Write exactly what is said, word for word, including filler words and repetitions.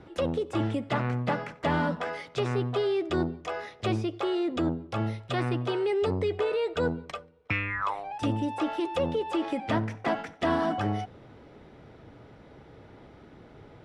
Тики-тики, так-так-так, часики идут, часики идут, часики минуты берегут. Тики-тики, тики-тики, так-так-так.